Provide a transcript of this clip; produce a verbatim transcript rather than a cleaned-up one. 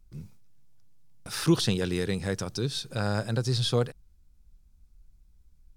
vroegsignalering heet dat dus. Uh, en dat is een soort